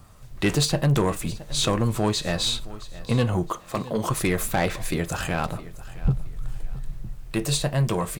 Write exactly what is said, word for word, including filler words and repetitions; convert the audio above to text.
Dit is de Endorphi Solemn Voice S in een hoek van ongeveer vijfenveertig graden. Dit is de Endorphi